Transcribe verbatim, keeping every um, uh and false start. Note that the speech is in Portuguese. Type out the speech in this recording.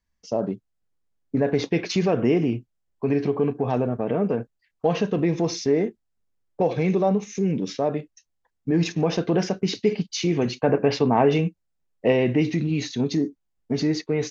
sabe? E na perspectiva dele, quando ele trocando porrada na varanda, mostra também você correndo lá no fundo, sabe? Meio tipo, mostra toda essa perspectiva de cada personagem é, desde o início, antes, antes de se conhecer